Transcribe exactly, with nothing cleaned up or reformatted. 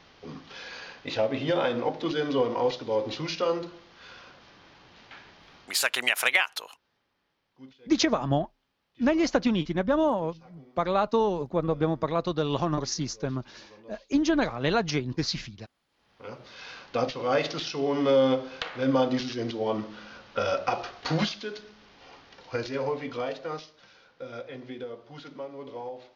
Ich habe hier einen Optosensor im ausgebauten Zustand. Mi sa che mi ha fregato. Dicevamo, negli Stati Uniti, ne abbiamo parlato quando abbiamo parlato dell'Honor System, in generale la gente si fida. Ja, dazu reicht es schon, wenn man diese Sensoren äh, abpustet. Sehr häufig reicht das. Entweder pustet man nur drauf.